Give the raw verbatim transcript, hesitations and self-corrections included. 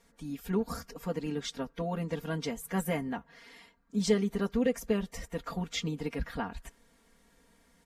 Die Flucht von der Illustratorin der Francesca Senna. Ist ein Literaturexperte, der Kurt Schneider, erklärt.